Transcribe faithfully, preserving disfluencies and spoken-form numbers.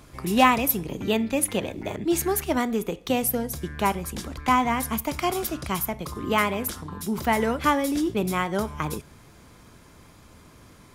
peculiares ingredientes que venden, mismos que van desde quesos y carnes importadas hasta carnes de caza peculiares como búfalo, jabalí, venado, ave.